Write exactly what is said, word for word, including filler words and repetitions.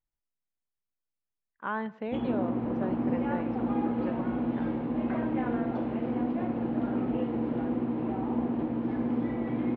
Ah, ¿en serio? O sea, diferente a eso, no se combina.